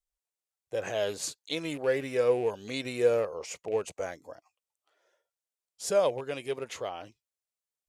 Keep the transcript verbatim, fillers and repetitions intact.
that has any radio or media or sports background. So we're going to give it a try.